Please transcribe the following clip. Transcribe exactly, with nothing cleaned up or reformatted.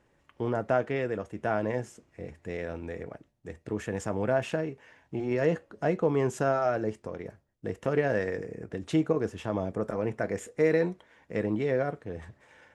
un ataque de los titanes, este, donde, bueno, destruyen esa muralla y, y ahí, es- ahí comienza la historia. La historia de- del chico que se llama el protagonista, que es Eren, Eren Yeager, que